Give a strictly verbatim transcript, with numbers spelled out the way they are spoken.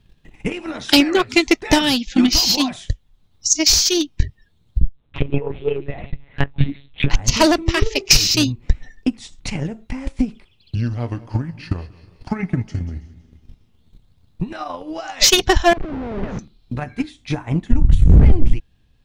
I'm not going to die from a sheep. It's a sheep. Can you hear that? A telepathic sheep. It's telepathic. You have a creature speaking to me. No way. Sheep are herbivores. But this giant looks friendly.